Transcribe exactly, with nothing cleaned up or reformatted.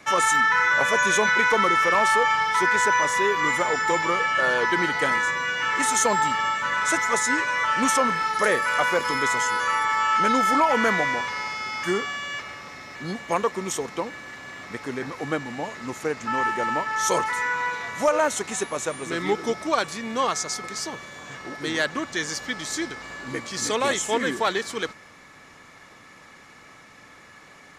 fois-ci. En fait, ils ont pris comme référence ce qui s'est passé le vingt octobre euh, deux mille quinze. Ils se sont dit, cette fois-ci, nous sommes prêts à faire tomber Sassou. Mais nous voulons au même moment que, nous, pendant que nous sortons, mais que les, au même moment, nos frères du Nord également sortent. Voilà ce qui s'est passé à Brazzaville. Mais Mokoko a dit non à Sassou Nguesso. Mais il y a d'autres esprits du Sud mais, qui mais sont là, ils font, il faut aller sur les...